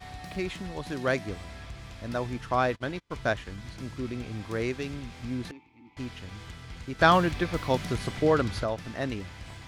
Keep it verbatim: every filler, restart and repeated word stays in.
education was irregular, and though he tried many professions, including engraving, music, and teaching, he found it difficult to support himself in any of them.